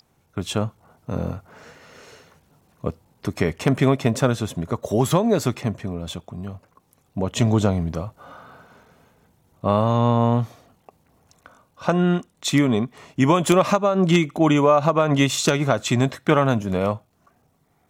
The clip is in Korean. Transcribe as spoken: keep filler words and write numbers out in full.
그렇죠? 어, 어떻게 캠핑은 괜찮으셨습니까? 고성에서 캠핑을 하셨군요. 멋진 고장입니다. 아, 한지우님, 이번 주는 하반기 꼬리와 하반기 시작이 같이 있는 특별한 한 주네요.